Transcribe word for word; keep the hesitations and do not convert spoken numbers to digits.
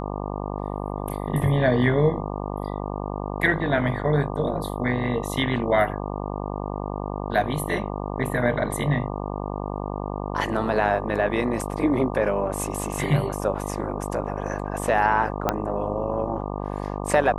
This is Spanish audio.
Y mira, yo creo que la mejor de todas fue Civil War. ¿La viste? ¿Fuiste a verla al cine? Ah, no, me la, me la vi en streaming, pero sí, sí, sí me gustó, sí me gustó, de verdad. O sea, cuando... O sea, la,